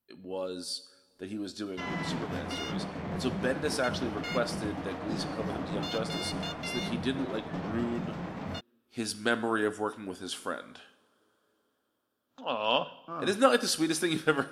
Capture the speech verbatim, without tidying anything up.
was that he was doing Superman stories. And so Bendis actually requested that Gleason come with him to Young Justice so that he didn't like ruin his memory of working with his friend. Aww. And isn't that like the sweetest thing you've ever